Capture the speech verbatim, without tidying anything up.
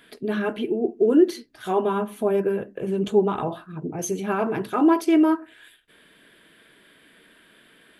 eine H P U und Traumafolgesymptome auch haben. Also sie haben ein Traumathema